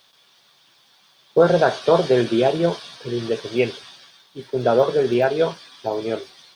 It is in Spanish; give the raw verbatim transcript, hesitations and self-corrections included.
Fue redactor del diario "El Independiente" y fundador del diario "La Unión".